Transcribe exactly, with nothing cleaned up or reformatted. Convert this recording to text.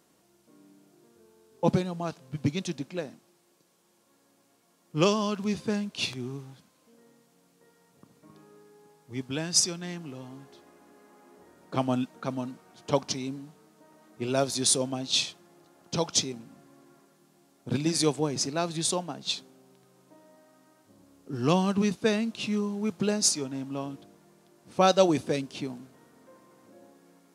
Open your mouth. Begin to declare. Lord, we thank you. We bless your name, Lord. Come on, come on. Talk to him. He loves you so much. Talk to him. Release your voice. He loves you so much. Lord, we thank you. We bless your name, Lord. Father, we thank you.